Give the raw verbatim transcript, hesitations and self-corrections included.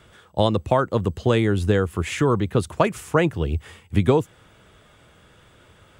on the part of the players there for sure, because quite frankly, if you go